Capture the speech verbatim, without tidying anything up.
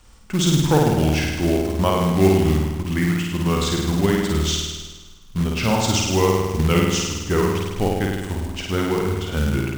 'Twas improbable, she thought, that Madame Gordeloup would leave it to the mercy of the waiters, and the chances were that the notes would go into the pocket for which they were intended.